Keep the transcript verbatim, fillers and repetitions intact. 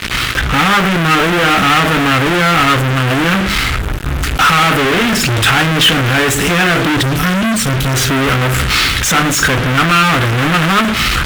Ave Maria, Ave Maria, Ave Maria. Ave ist lateinisch und heißt Ehrerbietung an, so etwas wie auf Sanskrit Nama oder Namaha.